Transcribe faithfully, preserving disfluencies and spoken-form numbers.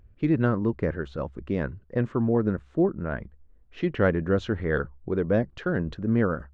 He did not look at herself again, and for more than a fortnight she tried to dress her hair with her back turned to the mirror.